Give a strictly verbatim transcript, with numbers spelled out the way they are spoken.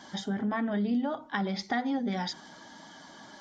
a su hermano Lilo al estadio de Ascot.